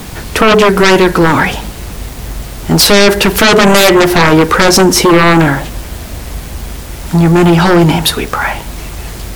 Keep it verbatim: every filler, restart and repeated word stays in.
toward your greater glory, and serve to further magnify your presence here on earth. In your many holy names we pray.